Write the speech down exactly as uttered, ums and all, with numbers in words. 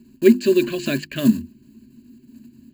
Wait till the Cossacks come.